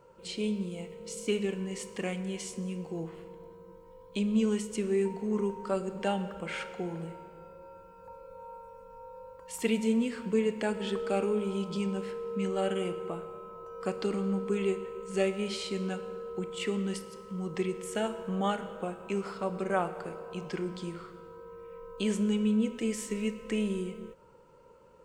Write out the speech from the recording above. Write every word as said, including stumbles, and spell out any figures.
Течение в северной стране снегов, и милостивые гуру, как дампа школы. Среди них были также король егинов Миларепа, которому были завещена ученость мудреца Марпа Илхабрака и других, и знаменитые святые